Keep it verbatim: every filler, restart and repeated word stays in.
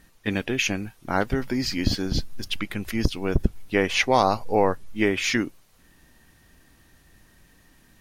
In addition, neither of these uses is to be confused with "Ye Shua" or "Ye Shu".